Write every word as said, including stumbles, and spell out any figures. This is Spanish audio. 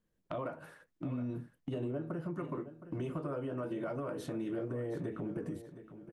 Ahora, mm, y a nivel, por ejemplo, por- mi hijo todavía no ha llegado a ese nivel de, de competición.